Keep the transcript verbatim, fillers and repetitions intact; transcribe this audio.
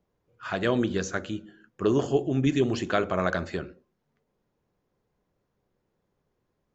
Hayao Miyazaki produjo un vídeo musical para la canción.